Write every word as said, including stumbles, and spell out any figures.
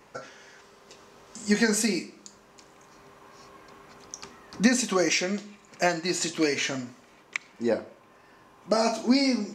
You can see this situation and this situation. Yeah. But we